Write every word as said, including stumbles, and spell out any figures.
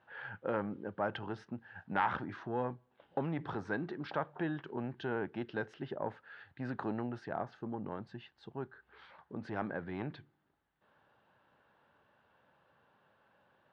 ähm, bei Touristen nach wie vor omnipräsent im Stadtbild und äh, geht letztlich auf diese Gründung des Jahres fünfundneunzig zurück. Und Sie haben erwähnt,